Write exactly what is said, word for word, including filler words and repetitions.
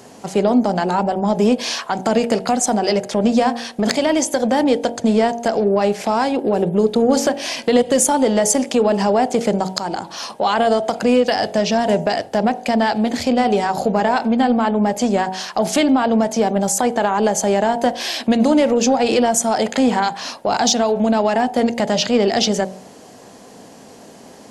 في لندن العام الماضي عن طريق القرصنة الإلكترونية من خلال استخدام تقنيات واي فاي والبلوتوث للاتصال اللاسلكي والهواتف النقالة. وعرض التقرير تجارب تمكن من خلالها خبراء من المعلوماتية أو في المعلوماتية من السيطرة على سيارات من دون الرجوع إلى سائقيها، وأجروا مناورات كتشغيل الأجهزة